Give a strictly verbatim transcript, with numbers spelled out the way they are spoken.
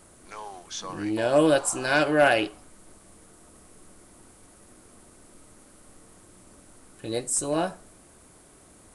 No, sorry. No, that's not right. Peninsula?